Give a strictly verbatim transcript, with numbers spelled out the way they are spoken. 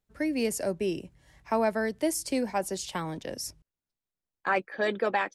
previous O B. However, this too has its challenges. I could go back